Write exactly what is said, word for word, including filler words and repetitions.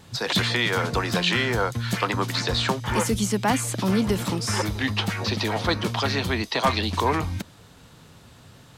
Elle se fait dans les A G, dans les mobilisations. Et ce qui se passe en Île-de-France. Le but, c'était en fait de préserver les terres agricoles.